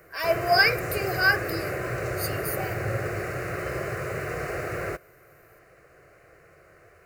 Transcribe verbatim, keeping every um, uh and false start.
I want to hug you, she said.